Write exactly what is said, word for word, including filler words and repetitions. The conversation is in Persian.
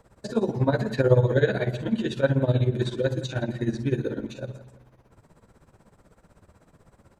دست حکومت تراوره اکنون کشور مالی به صورت چند حزبی اداره می‌شود.